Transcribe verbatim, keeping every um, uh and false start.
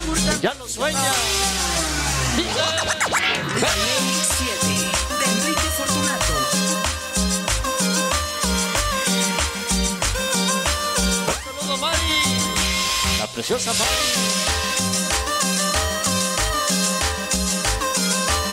Ya lo sueña. siete de Enrique Fortunato. Un saludo, Mari. La preciosa Mari.